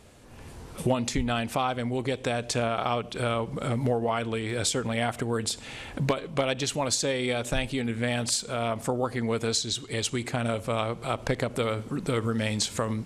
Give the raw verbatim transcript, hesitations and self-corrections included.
one two nine five, and we'll get that uh, out uh, more widely uh, certainly afterwards. But but I just want to say uh, thank you in advance uh, for working with us as, as we kind of uh, uh, pick up the the remains from